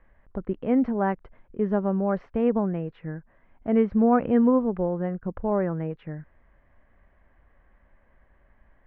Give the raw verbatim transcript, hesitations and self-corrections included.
but the intellect is of a more stable nature, and is more immovable than corporeal nature.